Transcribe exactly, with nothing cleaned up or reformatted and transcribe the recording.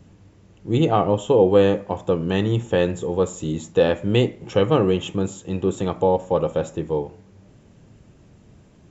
we are also aware of the many fans overseas that have made travel arrangements into Singapore for the festival